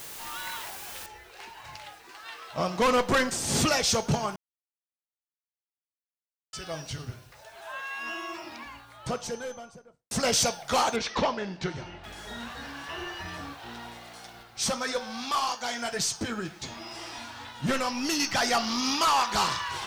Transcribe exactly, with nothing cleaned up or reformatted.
I'm going to bring flesh upon you. Sit down, children. Touch your neighbor and say, the flesh of God is coming to you. Some of you maga in the spirit. You know, meager, you're maga.